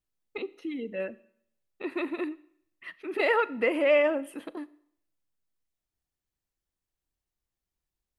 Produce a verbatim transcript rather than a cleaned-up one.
Mentira. Meu Deus!